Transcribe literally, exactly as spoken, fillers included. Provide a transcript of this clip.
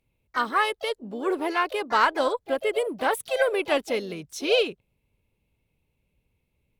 अहाँ एतेक बूढ़ भेला के बादो प्रतिदिन दस किलोमीटर चलि लैत छी?